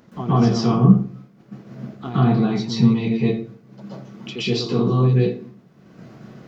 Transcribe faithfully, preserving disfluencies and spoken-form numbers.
on its own. I'd like to make it just a little bit